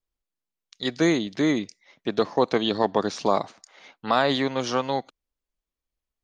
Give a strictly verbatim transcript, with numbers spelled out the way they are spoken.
— Іди, йди, — підохотив його Борислав. — Має юну жону